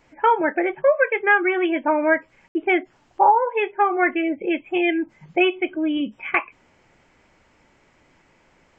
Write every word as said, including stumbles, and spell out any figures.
his homework, but his homework is not really his homework because all his homework is is him basically text